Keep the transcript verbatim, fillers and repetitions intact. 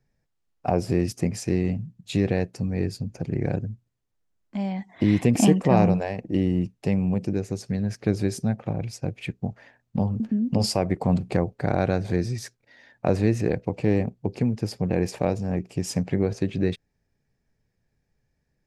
Às vezes tem que ser direto mesmo, tá ligado? É, E tem que é, ser claro, então. né? E tem muitas dessas minas que às vezes não é claro, sabe? Tipo, não, Uhum, não sabe quando quer o cara, às vezes. Às vezes é porque o que muitas mulheres fazem é que sempre gostam de deixar